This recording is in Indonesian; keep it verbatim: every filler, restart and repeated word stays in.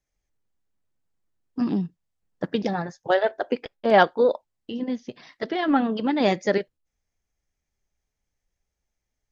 Mhm. Tapi jangan spoiler, tapi kayak aku ini sih, tapi emang gimana ya, cerit